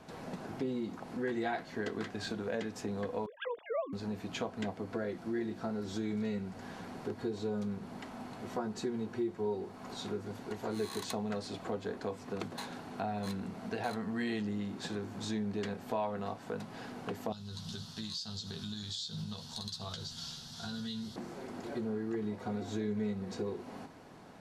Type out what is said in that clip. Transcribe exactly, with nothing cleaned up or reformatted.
be really accurate with this sort of editing or, or and if you're chopping up a break, really kind of zoom in, because um, I find too many people sort of, if, if I look at someone else's project often, um, they haven't really sort of zoomed in far enough, and they find that the beat sounds a bit loose and not quantized. And I mean, you know, we really kind of zoom in till